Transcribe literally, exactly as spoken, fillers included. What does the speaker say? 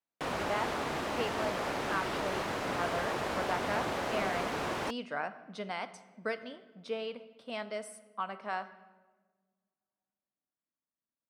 Beth, Caitlin, Ashley, Heather, Rebecca, Erin, Deidre, Jeanette, Brittany, Jade, Candace, Annika,